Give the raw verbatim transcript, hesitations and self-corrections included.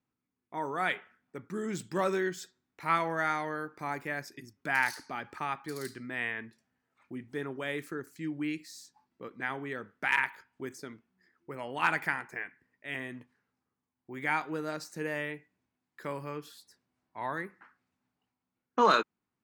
All right, the Bruise Brothers Power Hour podcast is back by popular demand. We've been away for a few weeks, but now we are back with some with a lot of content. And we got with us today co-host Ari. Hello.